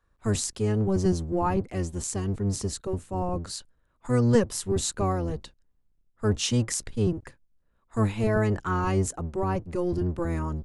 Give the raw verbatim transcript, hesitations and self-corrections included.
Her skin was as white as the San Francisco fogs. Her lips were scarlet, her cheeks pink, her hair and eyes a bright golden brown.